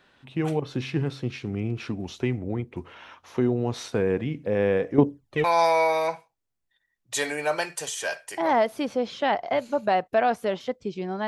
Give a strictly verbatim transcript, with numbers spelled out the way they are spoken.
Que eu assisti recentemente, gostei muito, foi uma série. É, eu tenho. Genuinamente scettico. Eh sì, sei sce- eh, vabbè, però essere scettici non è